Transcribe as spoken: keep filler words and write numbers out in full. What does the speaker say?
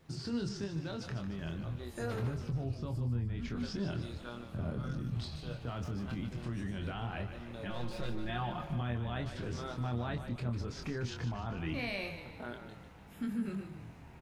As soon as sin does come in, that's the whole self-limiting nature of sin. Uh, God says if you eat the fruit, you're going to die. And all of a sudden now my life is my life becomes a scarce commodity. Hey.